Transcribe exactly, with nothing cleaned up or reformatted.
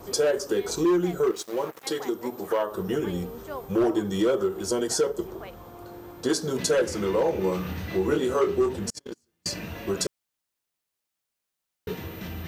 tax that clearly hurts one particular group of our community more than the other is unacceptable. This new tax in the long run will really hurt working citizens.